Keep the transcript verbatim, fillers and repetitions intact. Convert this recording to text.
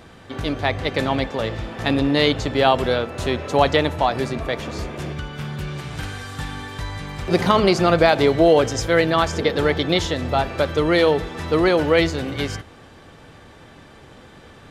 Impact economically and the need to be able to, to, to identify who's infectious. The company's not about the awards. It's very nice to get the recognition, but, but the real, the real reason is